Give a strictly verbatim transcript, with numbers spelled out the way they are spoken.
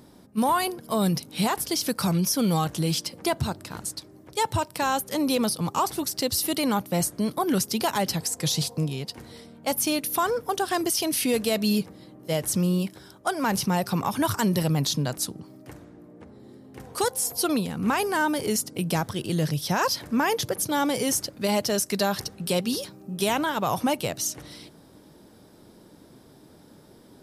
Moin und herzlich willkommen zu Nordlicht, der Podcast. Der Podcast, in dem es um Ausflugstipps für den Nordwesten und lustige Alltagsgeschichten geht. Erzählt von und auch ein bisschen für Gabby, that's me, und manchmal kommen auch noch andere Menschen dazu. Kurz zu mir. Mein Name ist Gabriele Richard. Mein Spitzname ist, wer hätte es gedacht, Gabby, gerne aber auch mal Gabs.